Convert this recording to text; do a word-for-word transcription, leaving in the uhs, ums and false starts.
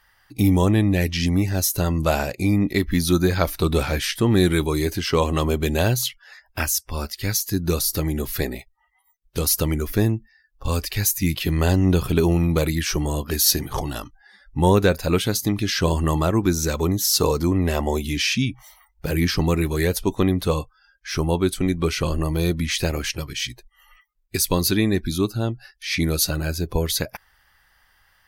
ایمان نجیمی هستم و این اپیزود هفتاد و هشتم روایت شاهنامه به نثر از پادکست داستامینوفنه. داستامینوفن پادکستی که من داخل اون برای شما قصه میخونم. ما در تلاش هستیم که شاهنامه رو به زبانی ساده و نمایشی برای شما روایت بکنیم تا شما بتونید با شاهنامه بیشتر آشنا بشید. اسپانسر این اپیزود هم شینا صنعت پارس